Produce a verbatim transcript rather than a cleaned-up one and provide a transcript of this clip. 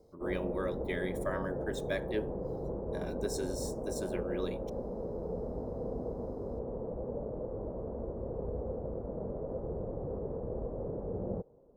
real world dairy farmer perspective, uh, this is this is a really